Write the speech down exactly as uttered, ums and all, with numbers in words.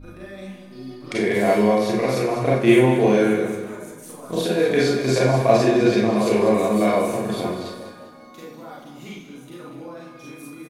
Que algo siempre va a ser más atractivo, poder, no sé, que, que sea más fácil y decir más seguro hablando a las otras personas.